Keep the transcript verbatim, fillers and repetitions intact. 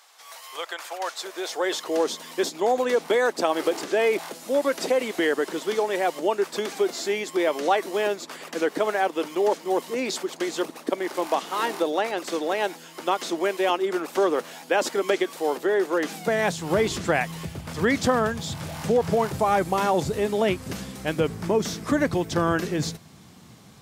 Looking forward to this race course. It's normally a bear, Tommy, but today more of a teddy bear because we only have one to two foot seas. We have light winds, and they're coming out of the north northeast, which means they're coming from behind the land, so the land knocks the wind down even further. That's going to make it for a very, very fast racetrack. Three turns, four point five miles in length, and the most critical turn is